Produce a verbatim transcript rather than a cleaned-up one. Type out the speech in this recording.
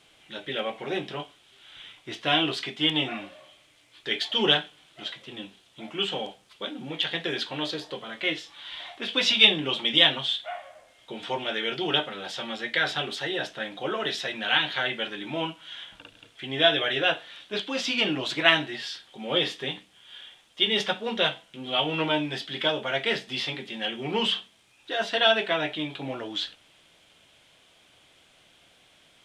la pila va por dentro. Están los que tienen textura, los que tienen, incluso, bueno, mucha gente desconoce esto para qué es. Después siguen los medianos, con forma de verdura para las amas de casa. Los hay hasta en colores, hay naranja, hay verde limón, infinidad de variedad. Después siguen los grandes, como este. Tiene esta punta, aún no me han explicado para qué es, dicen que tiene algún uso. Ya será de cada quien como lo use.